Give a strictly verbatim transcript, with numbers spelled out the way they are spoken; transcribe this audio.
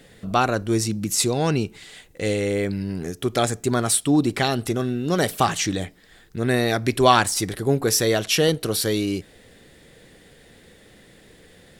barra due esibizioni, e tutta la settimana studi, canti, non, non è facile, non è abituarsi, perché comunque sei al centro, sei